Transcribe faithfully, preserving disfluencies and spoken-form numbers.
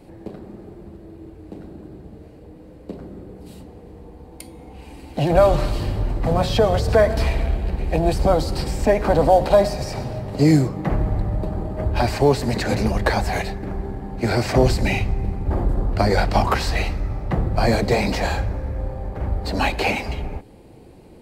You know, I must show respect in this most sacred of all places. You have forced me to it, Lord Cuthred. You have forced me, by your hypocrisy, by your danger, to my king.